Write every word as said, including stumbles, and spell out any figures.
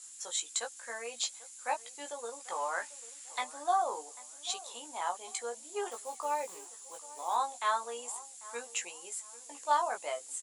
So she took courage, crept through the little door, and lo! She came out into a beautiful garden with long alleys, fruit trees, and flower beds.